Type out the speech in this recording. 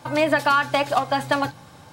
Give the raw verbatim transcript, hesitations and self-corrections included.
में ज़कात टैक्स और कस्टम